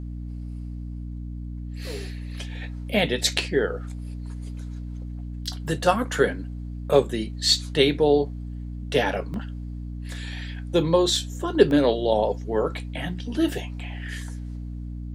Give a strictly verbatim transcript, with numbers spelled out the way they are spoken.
and its cure. The doctrine of the stable datum, the most fundamental law of work and living.